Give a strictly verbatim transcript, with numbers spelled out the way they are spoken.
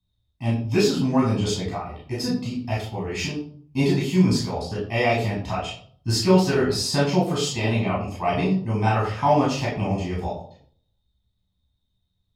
And this is more than just a guide. It's a deep exploration into the human skills that A I can't touch. The skills that are essential for standing out and thriving, no matter how much technology evolves.